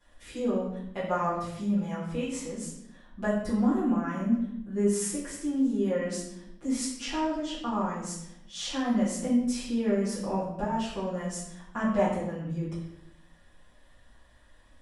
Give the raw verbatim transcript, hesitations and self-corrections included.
few about female faces, but to my mind, these sixteen years, these childish eyes, shyness, and tears of bashfulness are better than beauty.